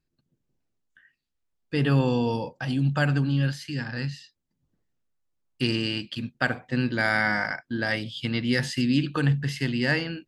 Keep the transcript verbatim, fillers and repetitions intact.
pero hay un par de universidades eh, que imparten la, la ingeniería civil con especialidad en